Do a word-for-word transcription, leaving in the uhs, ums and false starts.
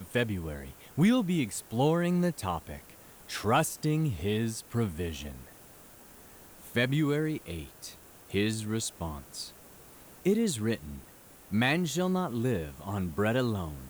February, we'll be exploring the topic, trusting His provision. February eighth, His response. It is written, man shall not live on bread alone,